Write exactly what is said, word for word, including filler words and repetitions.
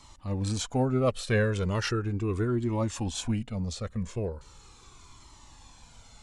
I was escorted upstairs and ushered into a very delightful suite on the second floor.